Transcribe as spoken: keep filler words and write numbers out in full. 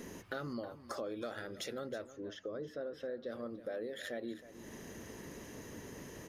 اما کایلا همچنان در فروشگاه‌های سراسر جهان برای خرید